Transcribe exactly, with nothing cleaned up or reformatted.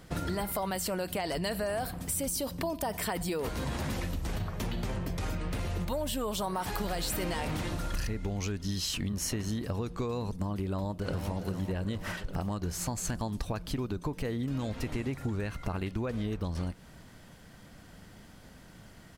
L'information locale à neuf heures, c'est sur Pontac Radio. Bonjour Jean-Marc Courage-Sénac. Très bon jeudi, une saisie record dans les Landes. Vendredi dernier, pas moins de cent cinquante-trois kilos de cocaïne ont été découverts par les douaniers dans un